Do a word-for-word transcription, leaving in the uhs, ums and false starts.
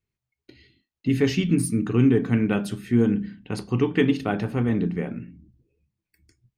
Die verschiedensten Gründe können dazu führen, dass Produkte nicht weiter verwendet werden.